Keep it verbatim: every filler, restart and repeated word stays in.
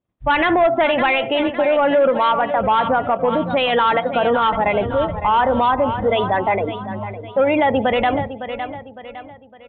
பண மோசடி வழக்கில் திருவள்ளூர் மாவட்ட பாஜக பொதுச் செயலாளர் கருணாகரனுக்கு ஆறு மாதம் சிறை தண்டனை. தொழிலதிபரிடம்